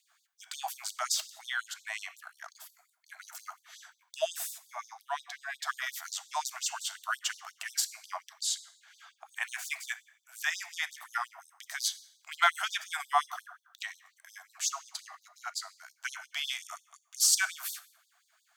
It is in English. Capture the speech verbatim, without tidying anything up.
The Dolphins' best players' names are yellow. Both uh, Ron Denver and Tony as well as Mitch Schwartz did a great job against incumbents. Uh, and I think that they laid the groundwork because no matter who they play in the wildcard game, and I'm sure we'll talk about that Sunday, there will be a, a set of